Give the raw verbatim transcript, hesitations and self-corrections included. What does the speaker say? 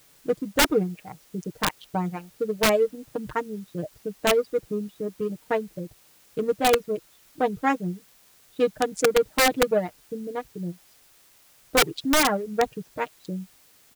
but a double interest was attached by her to the ways and companionships of those with whom she had been acquainted in the days which, when present, she had considered hardly worked and monotonous, but which now, in retrospection,